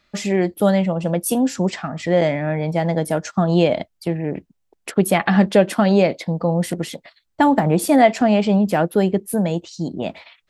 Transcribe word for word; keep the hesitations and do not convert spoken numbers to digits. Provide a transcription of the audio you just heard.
是做那种什么金属厂之类的人，人家那个叫创业，就是出家啊，叫创业成功，是不是？但我感觉现在创业是你只要做一个自媒体，